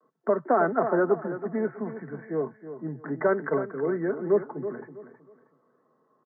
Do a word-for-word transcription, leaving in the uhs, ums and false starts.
Per tant, ha fallat el principi de substitució, implicant que la teoria no es compleix.